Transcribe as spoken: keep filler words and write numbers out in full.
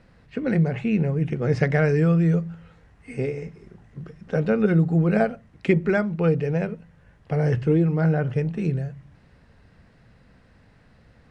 Yo me la imagino, ¿viste? Con esa cara de odio, eh, tratando de lucubrar qué plan puede tener para destruir más la Argentina.